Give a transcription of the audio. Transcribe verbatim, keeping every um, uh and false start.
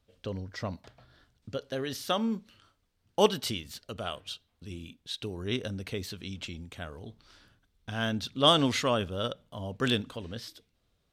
Donald Trump. But there is some oddities about the story and the case of E. Jean Carroll. And Lionel Shriver, our brilliant columnist,